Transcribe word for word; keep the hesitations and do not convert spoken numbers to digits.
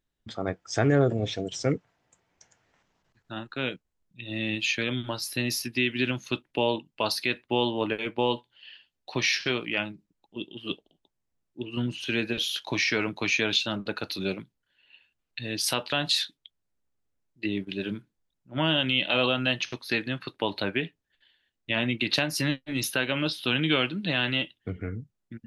Sana, sen nelerden hoşlanırsın? Kanka e, şöyle masa tenisi diyebilirim. Futbol, basketbol, voleybol, koşu yani u- uz- uzun süredir koşuyorum. Koşu yarışlarına da katılıyorum. E, satranç diyebilirim. Ama hani aralarından en çok sevdiğim futbol tabii. Yani geçen senin Instagram'da story'ini gördüm de yani Hı hı.